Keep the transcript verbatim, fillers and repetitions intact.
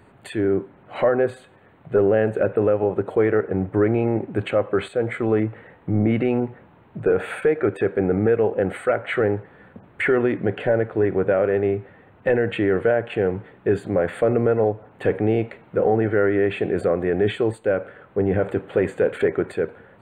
to harness the lens at the level of the equator and bringing the chopper centrally, meeting the phaco tip in the middle and fracturing purely mechanically without any energy or vacuum is my fundamental technique. The only variation is on the initial step when you have to place that phaco tip